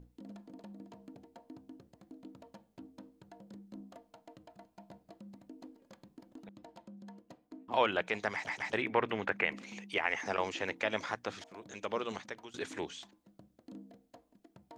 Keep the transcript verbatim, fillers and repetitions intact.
هاقول لك أنت محتاج فريق برضه متكامل، يعني إحنا لو مش هنتكلم حتى في الفلوس، أنت برضه محتاج جزء فلوس.